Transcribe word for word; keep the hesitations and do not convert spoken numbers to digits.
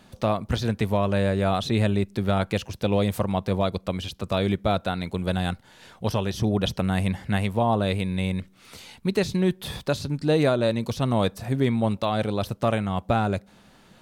presidentinvaaleja ja siihen liittyvää keskustelua informaatiovaikuttamisesta tai ylipäätään niin kuin Venäjän osallisuudesta näihin, näihin vaaleihin, niin mites nyt, tässä nyt leijailee, niin kuin sanoit, hyvin monta erilaista tarinaa päälle.